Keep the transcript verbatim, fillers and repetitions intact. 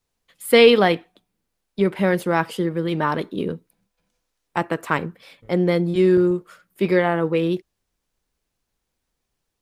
Say like your parents were actually really mad at you at that time, and then you figured out a way